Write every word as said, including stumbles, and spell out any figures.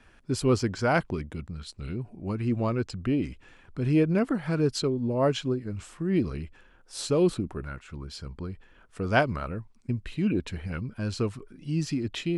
This was exactly, goodness knew, what he wanted to be, but he had never had it so largely and freely, so supernaturally simply, for that matter, imputed to him as of easy achievement.